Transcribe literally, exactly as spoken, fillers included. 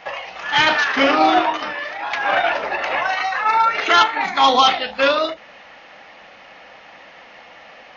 That's cool. Truckers know what to do.